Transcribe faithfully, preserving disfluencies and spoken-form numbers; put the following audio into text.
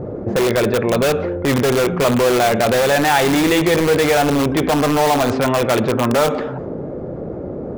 കളിച്ചിട്ടുള്ളത് വിവിധ ക്ലബുകളിലായിട്ട്. അതേപോലെ തന്നെ ഐ ലീഗിലേക്ക് വരുമ്പോഴത്തേക്ക് ഏതാണ്ട് നൂറ്റി പന്ത്രണ്ടോളം മത്സരങ്ങൾ കളിച്ചിട്ടുണ്ട്.